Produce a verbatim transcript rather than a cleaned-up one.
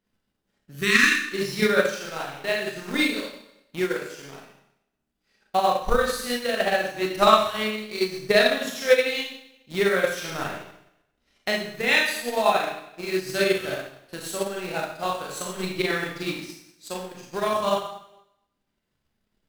That is Yirat Shamayim. That is real Yirat Shamayim. A person that has bitachon is demonstrating Yirat Shamayim. And that's why he is zeicha to so many haftacha, so many guarantees, so much bracha.